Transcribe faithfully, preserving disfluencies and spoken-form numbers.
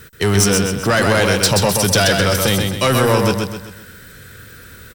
it was a great way to top off the day, but I think overall the